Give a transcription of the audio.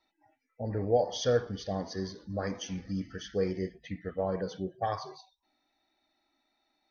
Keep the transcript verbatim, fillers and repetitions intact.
Under what circumstances might you be persuaded to provide us with passes?